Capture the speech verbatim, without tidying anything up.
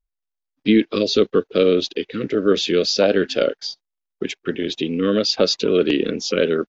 Bute also proposed a controversial cider tax, which produced enormous hostility in cider